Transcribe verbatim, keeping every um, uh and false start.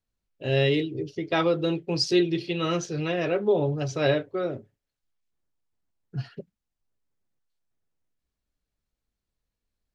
É, ele ficava dando conselho de finanças, né? Era bom nessa época.